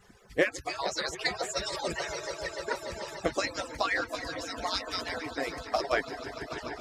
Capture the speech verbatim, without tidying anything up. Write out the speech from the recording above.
It's Bowser's Castle! Complete with firefighters and rock and everything. By the way,